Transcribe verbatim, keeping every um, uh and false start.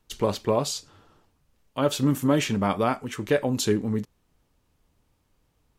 plus plus, I have some information about that, which we'll get onto when we